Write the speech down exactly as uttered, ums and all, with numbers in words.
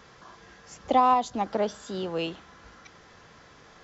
страшно красивый